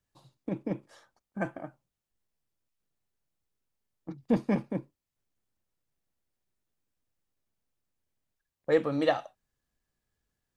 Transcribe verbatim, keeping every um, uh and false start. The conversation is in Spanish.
Oye, pues mira,